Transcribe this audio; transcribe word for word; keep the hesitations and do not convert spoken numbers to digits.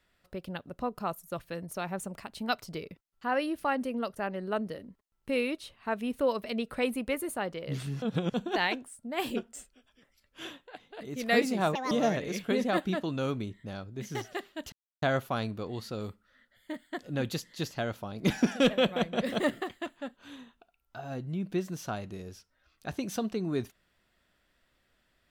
picking up the podcast as often, so I have some catching up to do. How are you finding lockdown in London? Pooj, have you thought of any crazy business ideas? Thanks, Nate. It's crazy how so well yeah, already. It's crazy how people know me now. This is t- terrifying, but also no, just just terrifying. terrifying. uh, new business ideas. I think something with